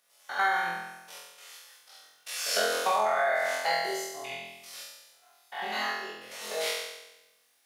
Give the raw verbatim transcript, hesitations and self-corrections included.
Um, so far, at this point, I'm happy with